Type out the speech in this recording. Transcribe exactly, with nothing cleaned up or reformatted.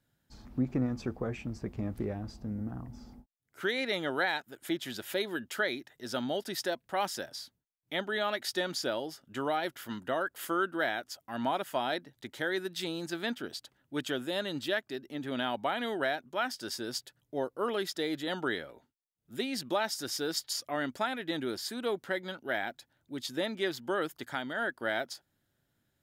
We can answer questions that can't be asked in the mouse. Creating a rat that features a favored trait is a multi-step process. Embryonic stem cells derived from dark furred rats are modified to carry the genes of interest, which are then injected into an albino rat blastocyst or early-stage embryo. These blastocysts are implanted into a pseudo-pregnant rat, which then gives birth to chimeric rats